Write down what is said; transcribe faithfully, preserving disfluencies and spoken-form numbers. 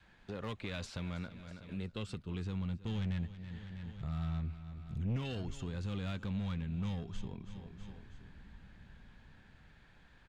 Se Rocky S M, niin tossa tuli semmonen toinen ää, nousu, ja se oli aikamoinen nousu.